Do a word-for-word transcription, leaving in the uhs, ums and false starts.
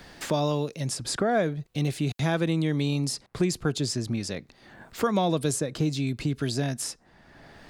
follow, and subscribe. And if you have it in your means, please purchase his music. From all of us at K G U P Presents,